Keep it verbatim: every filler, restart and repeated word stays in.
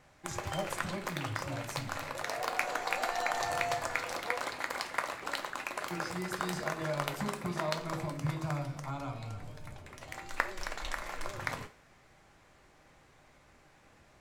ist trotz Rückenschmerzen. Und schließlich an der Zugposaune von Peter Adam.